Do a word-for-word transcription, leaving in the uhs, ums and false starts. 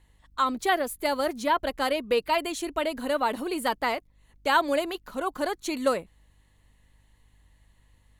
आमच्या रस्त्यावर ज्या प्रकारे बेकायदेशीरपणे घरं वाढवली जातायत त्यामुळे मी खरोखरच चिडलोय.